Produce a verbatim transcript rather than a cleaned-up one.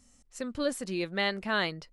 Simplicity of mankind.